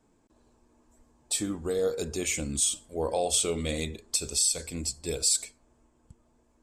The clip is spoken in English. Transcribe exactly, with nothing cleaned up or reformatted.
Two rare additions were also made to the second disc.